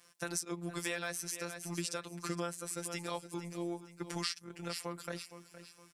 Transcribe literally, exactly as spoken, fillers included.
dann ist irgendwo gewährleistet, dass du dich darum kümmerst, dass das Ding auch irgendwo gepusht wird und erfolgreich